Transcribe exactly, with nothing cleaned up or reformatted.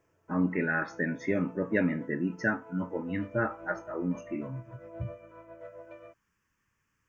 aunque la ascensión propiamente dicha no comienza hasta unos kilómetros.